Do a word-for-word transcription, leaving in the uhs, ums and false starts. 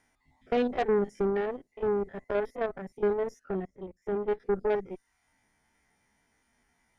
Fue internacional en catorce ocasiones con la selección de fútbol de